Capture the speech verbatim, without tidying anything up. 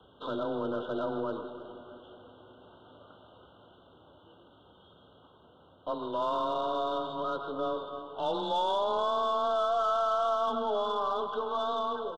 فالأول فالأول الله أكبر الله أكبر.